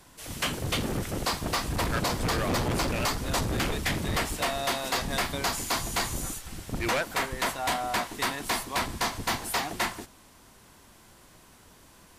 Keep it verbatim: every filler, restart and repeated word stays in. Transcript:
We're almost done. There is uh, the helpers. The what? There is a uh, finish one.